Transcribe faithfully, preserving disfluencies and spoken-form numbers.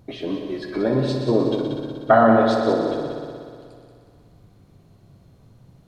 Is Glenys Thornton, Baroness Thornton.